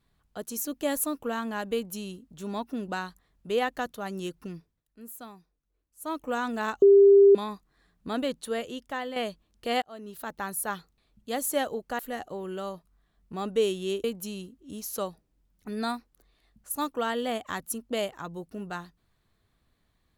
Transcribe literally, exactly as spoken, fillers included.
Oti suke Sankolo anga bedi jumokungba beyakatwa nyekun. Nson. Sankolo anga mo mambetue ikale ke oni fatansa. Yese ukafle olo mambeye bedi iso. No. Sankolo ale atinkpe abokumba.